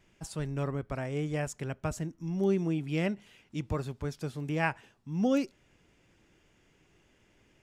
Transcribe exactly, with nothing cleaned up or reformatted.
abrazo enorme para ellas, que la pasen muy muy bien y por supuesto es un día muy